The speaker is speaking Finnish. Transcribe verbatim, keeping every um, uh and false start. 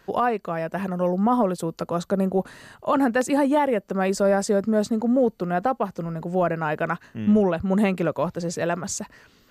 aikaa ja tähän on ollut mahdollisuutta, koska niin kuin, onhan tässä ihan järjettömän isoja asioita myös niin kuin muuttunut ja tapahtunut niin kuin vuoden aikana mm. mulle mun henkilökohtaisessa elämässä.